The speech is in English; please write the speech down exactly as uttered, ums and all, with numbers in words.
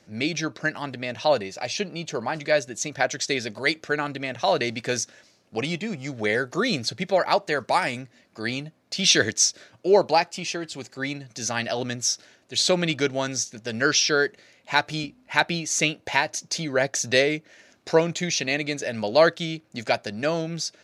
major print-on-demand holidays. I shouldn't need to remind you guys that Saint Patrick's Day is a great print-on-demand holiday because what do you do? You wear green. So people are out there buying green t-shirts or black t-shirts with green design elements. There's so many good ones. The nurse shirt, happy, happy Saint Pat T-Rex Day, prone to shenanigans and malarkey. You've got the gnomes.